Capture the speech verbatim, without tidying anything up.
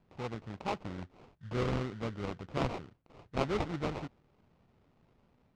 for the Kentucky during the Great Depression. Now this event